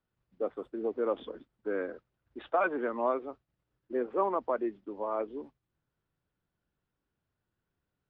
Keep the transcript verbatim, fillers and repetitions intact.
dessas três alterações. É, estase venosa, lesão na parede do vaso,